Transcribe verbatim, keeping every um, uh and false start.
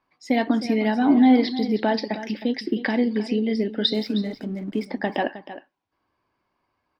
Se la considerava una dels principals artífexs i cares visibles del procés independentista català.